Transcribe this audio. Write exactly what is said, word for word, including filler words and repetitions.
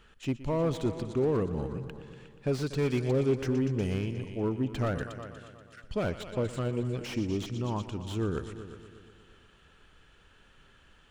She paused at the door a moment, hesitating whether to remain or retire, perplexed by finding that she was not observed.